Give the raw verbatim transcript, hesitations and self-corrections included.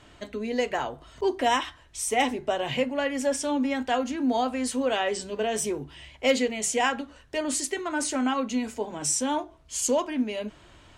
ilegal. O C A R serve para a regularização ambiental de imóveis rurais no Brasil. É gerenciado pelo Sistema Nacional de Informação sobre Meio